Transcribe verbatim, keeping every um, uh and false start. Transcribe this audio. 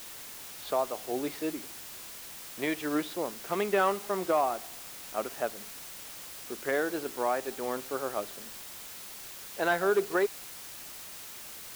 saw the holy city, New Jerusalem, coming down from God out of heaven, prepared as a bride adorned for her husband. And I heard a great